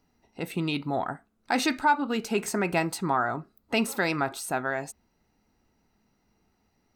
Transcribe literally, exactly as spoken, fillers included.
if you need more. I should probably take some again tomorrow. Thanks very much, Severus.